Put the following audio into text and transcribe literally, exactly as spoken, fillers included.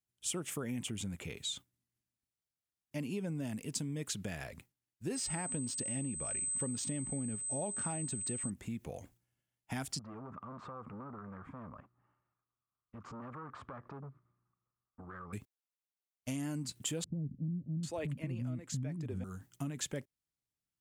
search for answers in the case. And even then, it's a mixed bag. This happens to anybody from the standpoint of all kinds of different people have to deal with unsolved murder in their family. It's never expected, rarely, and just like any unexpected event, unexpected